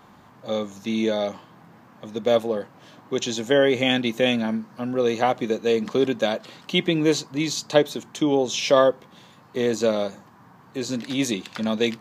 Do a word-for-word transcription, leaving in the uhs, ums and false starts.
of the uh, of the beveler, which is a very handy thing. I'm I'm really happy that they included that. Keeping this these types of tools sharp is uh isn't easy. You know, they